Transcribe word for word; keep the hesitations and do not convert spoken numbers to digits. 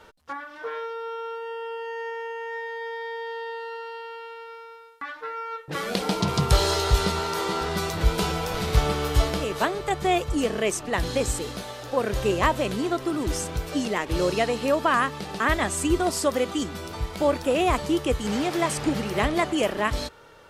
Levántate y resplandece, porque ha venido tu luz, y la gloria de Jehová ha nacido sobre ti. Porque he aquí que tinieblas cubrirán la tierra,